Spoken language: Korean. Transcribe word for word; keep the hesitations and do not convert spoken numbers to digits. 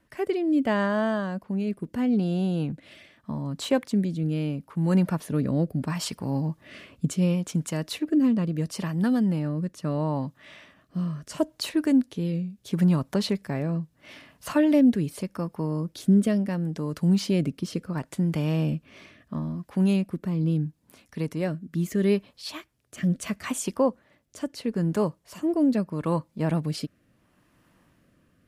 축하드립니다. 공일구팔 님. 어, 취업 준비 중에 굿모닝 팝스로 영어 공부하시고 이제 진짜 출근할 날이 며칠 안 남았네요. 그렇죠? 어, 첫 출근길 기분이 어떠실까요? 설렘도 있을 거고 긴장감도 동시에 느끼실 것 같은데 어, 공일구팔 님 그래도요. 미소를 샥 장착하시고 첫 출근도 성공적으로 열어보시